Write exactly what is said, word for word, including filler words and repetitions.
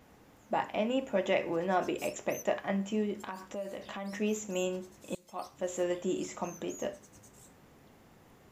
but any project will not be expected until after the country's main import facility is completed